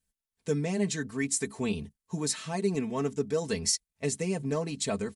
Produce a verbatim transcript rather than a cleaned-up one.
The manager greets the queen, who was hiding in one of the buildings, as they have known each other